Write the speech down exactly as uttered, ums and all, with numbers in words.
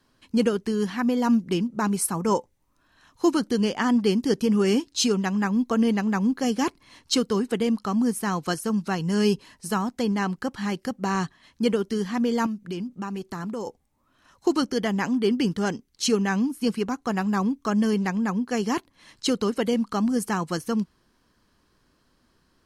nhiệt độ từ hai mươi lăm đến ba mươi sáu độ. Khu vực từ Nghệ An đến Thừa Thiên Huế, chiều nắng nóng có nơi nắng nóng gay gắt, chiều tối và đêm có mưa rào và dông vài nơi, gió Tây Nam cấp hai, cấp ba, nhiệt độ từ hai mươi lăm đến ba mươi tám độ. Khu vực từ Đà Nẵng đến Bình Thuận, chiều nắng, riêng phía Bắc có nắng nóng, có nơi nắng nóng gay gắt, chiều tối và đêm có mưa rào và dông.